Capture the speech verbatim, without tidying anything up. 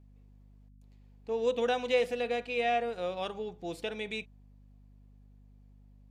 तो वो थोड़ा मुझे ऐसे लगा कि यार, और वो पोस्टर में भी